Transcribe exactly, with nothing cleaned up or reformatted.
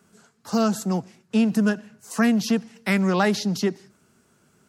personal, intimate friendship and relationship